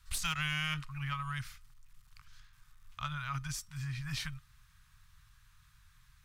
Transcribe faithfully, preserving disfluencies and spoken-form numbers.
I'm gonna go on the roof. I don't know. This this, this shouldn't.